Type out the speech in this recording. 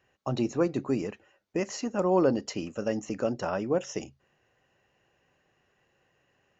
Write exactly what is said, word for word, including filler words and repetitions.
Ond i ddweud y gwir, beth sydd ar ôl yn y tŷ fyddai'n ddigon da i werthu.